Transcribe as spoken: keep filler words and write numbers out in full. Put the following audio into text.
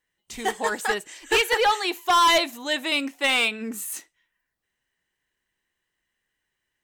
two horses. These are the only five living things.